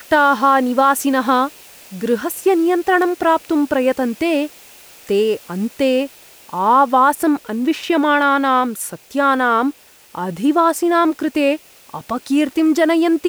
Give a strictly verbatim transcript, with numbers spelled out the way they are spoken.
सक्ताः निवासिनः गृहस्य नियन्त्रणं प्राप्तुं प्रयतन्ते, ते अन्ते आवासम् अन्विष्यमाणानां सत्यानाम् अधिवासिनां कृते अपकीर्तिं जनयन्ति।